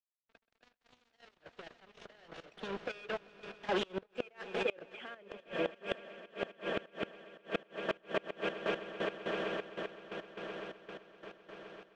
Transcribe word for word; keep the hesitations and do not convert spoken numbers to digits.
Quintero, sabiendo que era cercano.